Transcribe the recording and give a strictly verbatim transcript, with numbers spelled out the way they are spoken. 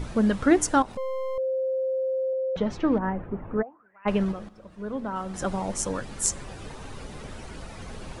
When the prince got home, he just arrived with great wagon loads of little dogs of all sorts.